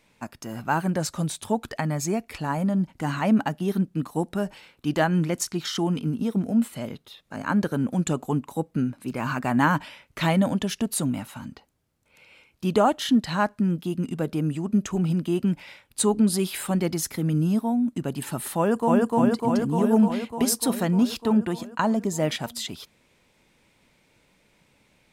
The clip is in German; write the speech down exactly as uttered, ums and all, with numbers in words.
Akte waren das Konstrukt einer sehr kleinen, geheim agierenden Gruppe, die dann letztlich schon in ihrem Umfeld, bei anderen Untergrundgruppen wie der Haganah, keine Unterstützung mehr fand. Die deutschen Taten gegenüber dem Judentum hingegen zogen sich von der Diskriminierung über die Verfolgung und Internierung bis zur Vernichtung durch alle Gesellschaftsschichten.